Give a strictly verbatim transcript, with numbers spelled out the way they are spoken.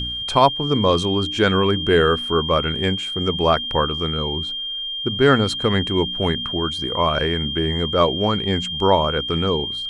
Top of the muzzle is generally bare for about an inch from the black part of the nose, the bareness coming to a point towards the eye and being about one inch broad at the nose.